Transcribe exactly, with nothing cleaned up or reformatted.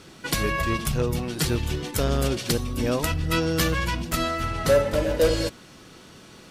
Việc truyền thông giúp ta gần nhau hơn.